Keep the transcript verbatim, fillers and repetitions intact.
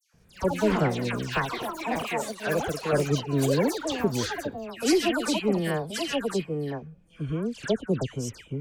Odbywanie. Godzinne. Godzinne. Godzinne. Mhm. Dlaczego batyński?